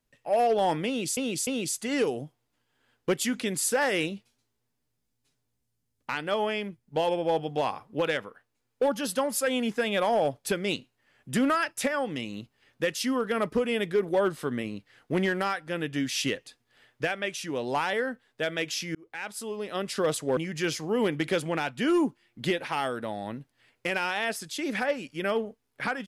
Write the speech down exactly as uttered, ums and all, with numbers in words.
all on me, see, see, still. But you can say, I know him, blah, blah, blah, blah, blah, whatever. Or just don't say anything at all to me. Do not tell me that you are going to put in a good word for me when you're not going to do shit. That makes you a liar. That makes you absolutely untrustworthy. You just ruined, because when I do get hired on and I ask the chief, hey, you know, how did